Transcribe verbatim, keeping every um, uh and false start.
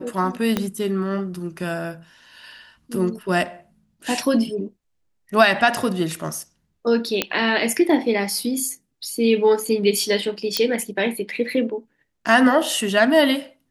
pour un peu éviter le monde. Donc, euh, Mm. donc ouais. Pas trop de villes. Ouais, pas trop de villes, je pense. Ok. Euh, est-ce que tu as fait la Suisse? C'est bon, c'est une destination cliché parce qu'il paraît que c'est très très beau. Ah non, je suis jamais allée.